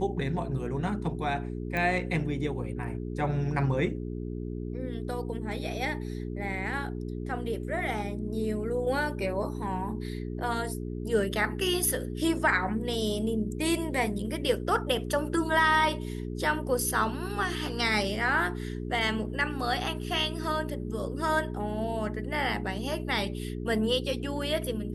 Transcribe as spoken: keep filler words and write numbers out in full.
hút đến mọi người luôn á thông qua cái em vê Diệu Quỷ này trong năm mới. Ừ, tôi cũng thấy vậy á, là thông điệp rất là nhiều luôn á, kiểu họ uh, gửi gắm cái sự hy vọng nè, niềm tin và những cái điều tốt đẹp trong tương lai, trong cuộc sống hàng ngày đó, và một năm mới an khang hơn, thịnh vượng hơn. Ồ, tính ra là bài hát này mình nghe cho vui á thì mình